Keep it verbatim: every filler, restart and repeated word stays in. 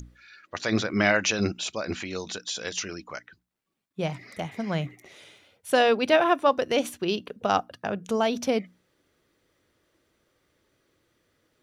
For things like merging, splitting fields, it's it's really quick. Yeah, definitely. So we don't have Robert this week, but I was delighted